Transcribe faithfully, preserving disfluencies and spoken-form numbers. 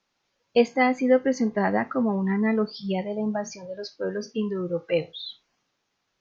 Esta ha sido presentada como una analogía de la invasión de los pueblos indoeuropeos.